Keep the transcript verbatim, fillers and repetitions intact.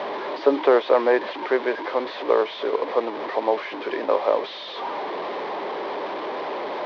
Senators are made privy councillors upon promotion to the Inner House.